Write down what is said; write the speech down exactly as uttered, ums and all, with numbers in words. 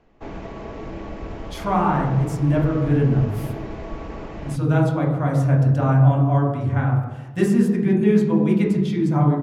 Try, it's never good enough. And so that's why Christ had to die on our behalf. This is the good news, but we get to choose how we